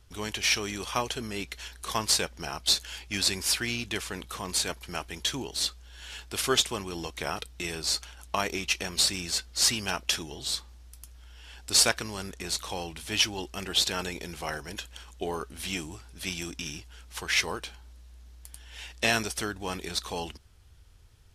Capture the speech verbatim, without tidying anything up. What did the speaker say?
I'm going to show you how to make concept maps using three different concept mapping tools. The first one we'll look at is I H M C's C MAP tools. The second one is called Visual Understanding Environment, or VUE, V U E for short. And the third one is called